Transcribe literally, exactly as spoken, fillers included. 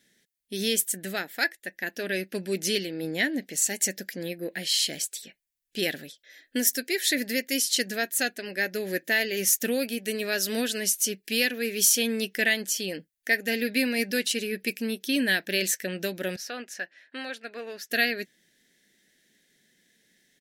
Есть два факта, которые побудили меня написать эту книгу о счастье. Первый. Наступивший в две тысячи двадцатом году в Италии строгий до невозможности первый весенний карантин, когда любимые дочерью пикники на апрельском добром солнце можно было устраивать